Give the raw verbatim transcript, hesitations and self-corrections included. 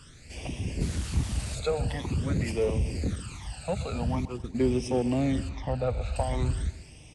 Still getting windy though. Hopefully the wind doesn't do this all night. Hard to have a fire.